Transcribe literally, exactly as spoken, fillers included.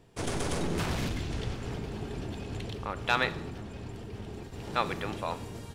Oh, damn it. That'll be done for.